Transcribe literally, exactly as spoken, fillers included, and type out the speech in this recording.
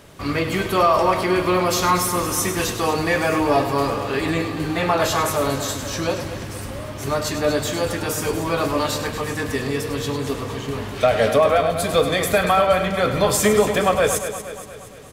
Меѓутоа, ова ќе биде голема шанса за сите што не веруваат или немале шанса да не чујат. Значи да не чујат и да се уверат во нашите квалитети. Ние сме желни да докажуваме. Така е, тоа беа момците од Next Time Iowa, нивниот нов сингл, темата е